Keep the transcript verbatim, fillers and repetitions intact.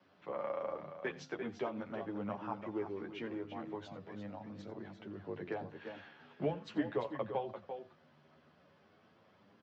for bits that we've done that maybe we're not happy with, or that Julia might voice an opinion on, and so we have to record again. Once we've got a bulk